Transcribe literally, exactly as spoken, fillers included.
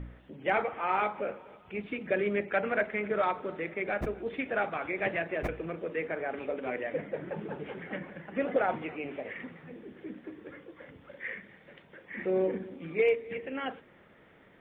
जब आप किसी गली में कदम रखेंगे और आपको देखेगा तो उसी तरह भागेगा जैसे हज़रत उमर को देखकर घर में गलत भाग जाएगा। बिल्कुल आप यकीन करें। तो ये इतना